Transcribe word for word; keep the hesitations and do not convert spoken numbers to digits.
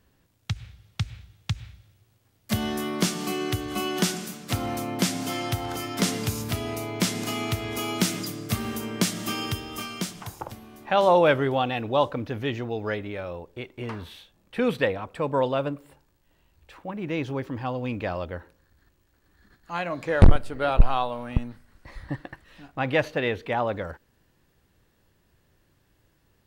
Hello everyone and welcome to Visual Radio. It is Tuesday, October eleventh, twenty days away from Halloween, Gallagher. I don't care much about Halloween. My guest today is Gallagher.